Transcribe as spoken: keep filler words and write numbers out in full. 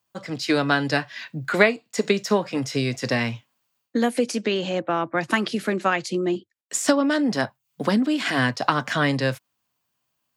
Welcome to you, Amanda. Great to be talking to you today. Lovely to be here, Barbara. Thank you for inviting me. So, Amanda, when we had our kind of